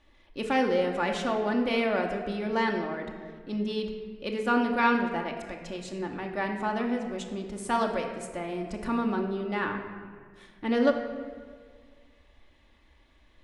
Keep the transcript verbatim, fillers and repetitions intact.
If I live, I shall one day or other be your landlord. Indeed, it is on the ground of that expectation that my grandfather has wished me to celebrate this day and to come among you now. And I look